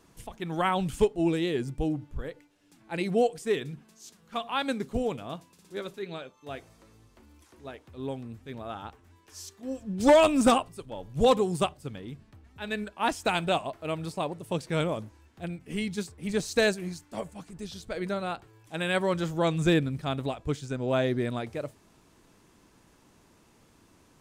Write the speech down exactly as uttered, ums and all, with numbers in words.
fucking round football he is, bald prick. And he walks in. I'm in the corner. We have a thing like, like, like a long thing like that. Runs up to, well, waddles up to me. And then I stand up and I'm just like, what the fuck's going on? And he just, he just stares at me. He's, don't fucking disrespect me, don't that. And then everyone just runs in and kind of like pushes him away, being like, get a